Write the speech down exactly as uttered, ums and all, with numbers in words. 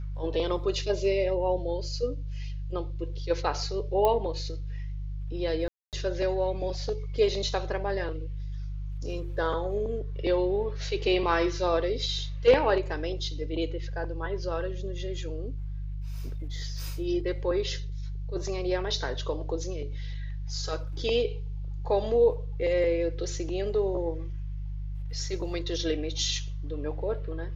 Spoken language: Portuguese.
Ontem eu não pude fazer o almoço, não, porque eu faço o almoço. E aí eu não pude fazer o almoço porque a gente estava trabalhando. Então eu fiquei mais horas. Teoricamente, deveria ter ficado mais horas no jejum e depois cozinharia mais tarde, como cozinhei. Só que, como é, eu tô seguindo, eu sigo muitos limites do meu corpo, né?